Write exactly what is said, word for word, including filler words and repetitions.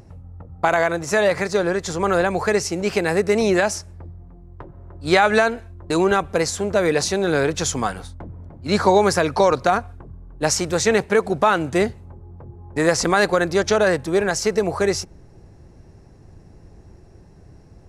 para garantizar el ejercicio de los derechos humanos de las mujeres indígenas detenidas y hablan de una presunta violación de los derechos humanos. Y dijo Gómez Alcorta, la situación es preocupante. Desde hace más de cuarenta y ocho horas detuvieron a siete mujeres